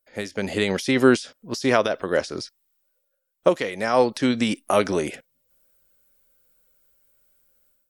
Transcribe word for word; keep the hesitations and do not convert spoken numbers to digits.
He's been hitting receivers. We'll see how that progresses. Okay, now to the ugly.